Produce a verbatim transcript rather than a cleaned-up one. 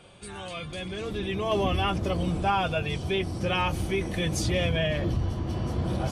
No, e benvenuti di nuovo a un'altra puntata di Bip Traffic insieme a